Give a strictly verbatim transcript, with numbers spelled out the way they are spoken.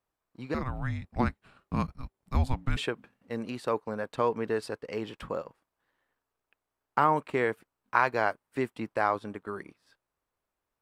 You got to read, like, uh, there was a bishop in East Oakland that told me this at the age of twelve. I don't care if I got fifty thousand degrees.